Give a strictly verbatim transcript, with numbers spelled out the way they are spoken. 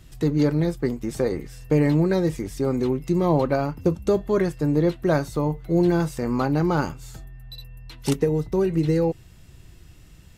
este viernes veintiséis, pero en una decisión de última hora se optó por extender el plazo una semana más. Si te gustó el video,